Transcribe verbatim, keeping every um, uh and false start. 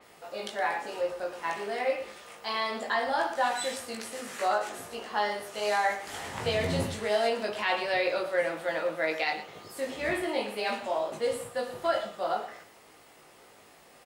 interacting with vocabulary. And I love Doctor Seuss's books because they are, they are just drilling vocabulary over and over and over again. So here's an example. This, the Foot book,